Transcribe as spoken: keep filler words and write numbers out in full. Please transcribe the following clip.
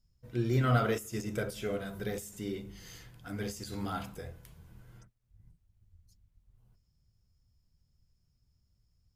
Lì non avresti esitazione, andresti, andresti su Marte.